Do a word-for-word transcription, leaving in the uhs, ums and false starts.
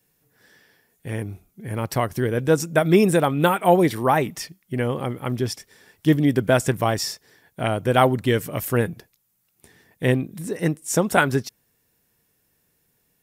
And and I talk through it. That does that means that I'm not always right. You know, I'm I'm just giving you the best advice uh, that I would give a friend. And and sometimes it's